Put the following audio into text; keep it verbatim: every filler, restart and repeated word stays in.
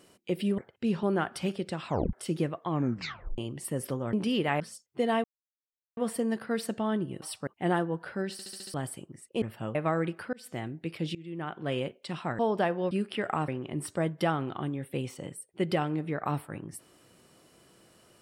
If you behold not take it to heart to give honor to your name, says the Lord. Indeed, I then I will send the curse upon you, and I will curse blessings. In hope, I have already cursed them because you do not lay it to heart. Behold, I will rebuke your offering and spread dung on your faces, the dung of your offerings.